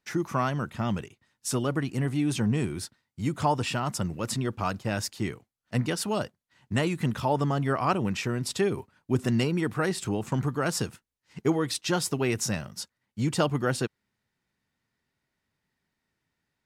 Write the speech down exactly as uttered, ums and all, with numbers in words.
True crime or comedy, celebrity interviews or news, you call the shots on what's in your podcast queue. And guess what? Now you can call them on your auto insurance too, with the Name Your Price tool from Progressive. It works just the way it sounds. You tell Progressive